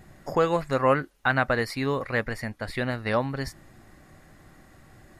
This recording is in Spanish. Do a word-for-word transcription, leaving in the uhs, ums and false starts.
Juegos de rol han aparecido representaciones de hombres